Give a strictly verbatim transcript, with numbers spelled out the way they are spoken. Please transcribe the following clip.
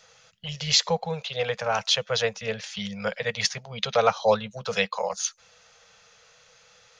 Il disco contiene le tracce presenti nel film ed è distribuito dalla Hollywood Records.